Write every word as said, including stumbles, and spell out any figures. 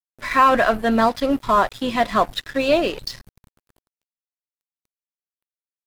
proud of the melting pot he had helped create.